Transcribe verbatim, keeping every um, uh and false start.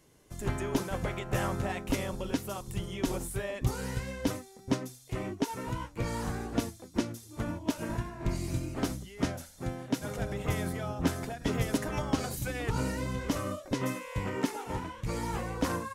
To do, now break it down, Pat Campbell, it's up to you. I said, yeah, now clap your hands, y'all, clap your hands, come on, I said.